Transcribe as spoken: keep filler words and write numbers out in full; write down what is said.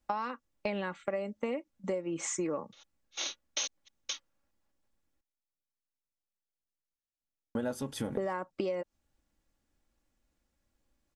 A en la frente de visión. Las opciones. La piedra.